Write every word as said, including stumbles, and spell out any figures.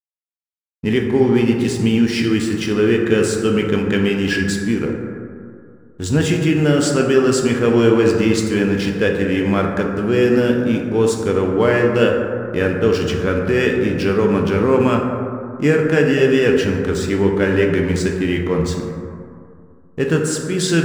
Нелегко увидеть и смеющегося человека с томиком комедий Шекспира. Значительно ослабело смеховое воздействие на читателей Марка Твена и Оскара Уайльда, и Антоши Чеханте, и Джерома Джерома, и Аркадия Верченко с его коллегами-сатириконцами. Этот список